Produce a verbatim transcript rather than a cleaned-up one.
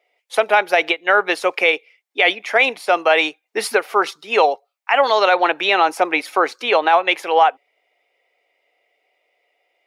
Sometimes I get nervous. Okay, yeah, you trained somebody. This is their first deal. I don't know that I want to be in on somebody's first deal. Now it makes it a lot